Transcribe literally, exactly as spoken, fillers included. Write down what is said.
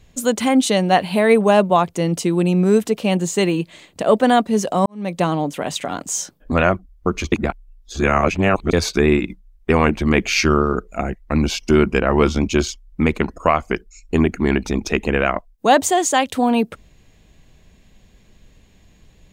the tension that Harry Webb walked into when he moved to Kansas City to open up his own McDonald's restaurants. When I purchased the yes, they, they wanted to make sure I understood that I wasn't just making profit in the community and taking it out. Webb says Act twenty